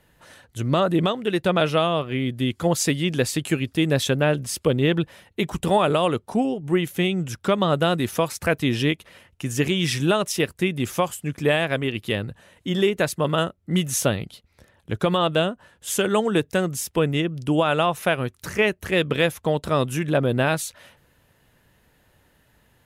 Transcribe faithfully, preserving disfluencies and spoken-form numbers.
Du, des membres de l'état-major et des conseillers de la sécurité nationale disponibles écouteront alors le court briefing du commandant des forces stratégiques qui dirige l'entièreté des forces nucléaires américaines. Il est à ce moment midi cinq. Le commandant, selon le temps disponible, doit alors faire un très, très bref compte-rendu de la menace.